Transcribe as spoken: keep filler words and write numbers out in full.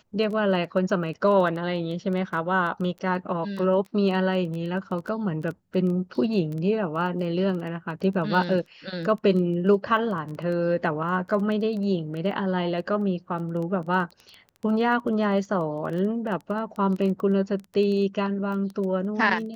เรียกว่าอะไร คนสมัยก่อน อะไรอย่างงี้ ใช่ไหมคะ ว่ามีการออกรบ อืม มีอะไรอย่างงี้ แล้วเขาก็เหมือนแบบเป็นผู้หญิงที่แบบว่า ในเรื่องนั้นน่ะค่ะ ที่แบอืบว่า เออ ม ๆ ก็เป็นลูกท่าสหลานเธอ แต่ว่าก็ไม่ได้หยิ่ง ไม่ได้อะไร แล้วก็มีความรู้แบบว่าคุณย่าคุณยายสอนแบบว่าความเป็นกุลสตรี การวางตัวนู่คน่นี่ ะ